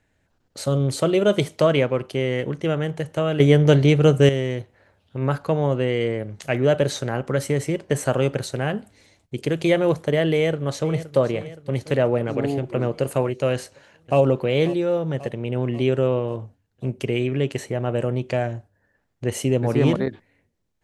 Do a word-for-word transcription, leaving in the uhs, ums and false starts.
Son, son libros de historia, porque últimamente estaba leyendo libros de más como de ayuda personal, por así decir, desarrollo personal. Y creo que ya me gustaría leer, no sé, una historia, una historia buena. Por ejemplo, mi autor favorito es Paulo Coelho. Me terminé un libro increíble que se llama Verónica decide Decide morir. morir.